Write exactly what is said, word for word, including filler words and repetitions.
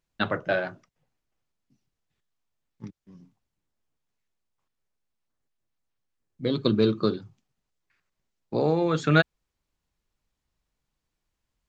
पड़ता है। हम्म, बिल्कुल बिल्कुल। वो सुना।